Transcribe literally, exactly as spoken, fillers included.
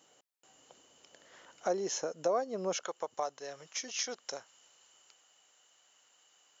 алиса давай немножко попадаем чуть чуть то